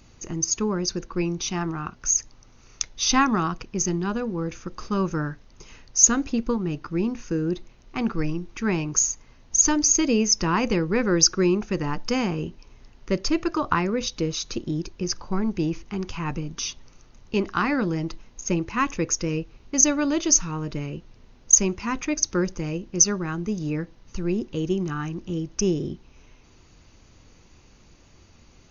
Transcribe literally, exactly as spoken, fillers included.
and stores with green shamrocks. Shamrock is another word for clover. Some people make green food and green drinks. Some cities dye their rivers green for that day. The typical Irish dish to eat is corned beef and cabbage. In Ireland, Saint Patrick's Day is a religious holiday. Saint Patrick's birthday is around the year three eighty-nine A D